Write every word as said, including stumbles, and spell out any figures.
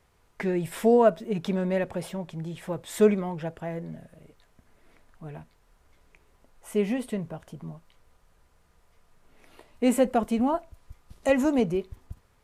qu'il faut, et qui me met la pression, qui me dit qu'il faut absolument que j'apprenne. Voilà. C'est juste une partie de moi. Et cette partie de moi, elle veut m'aider.